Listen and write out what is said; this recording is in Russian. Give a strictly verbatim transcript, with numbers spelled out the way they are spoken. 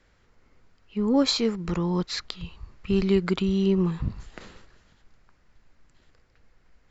иосиф бродский пилигримы